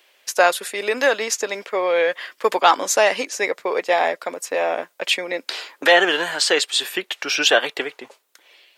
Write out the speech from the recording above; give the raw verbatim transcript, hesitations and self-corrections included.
hvis der er Sofie Linde og ligestilling på, øh, på programmet, så er jeg helt sikker på, at jeg kommer til at, at tune ind. Hvad er det ved den her sag specifikt, du synes er rigtig vigtig?